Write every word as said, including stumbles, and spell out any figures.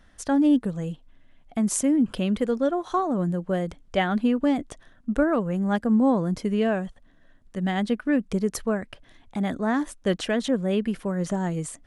on eagerly, and soon came to the little hollow in the wood. Down he went, burrowing like a mole into the earth. The magic root did its work, and at last the treasure lay before his eyes.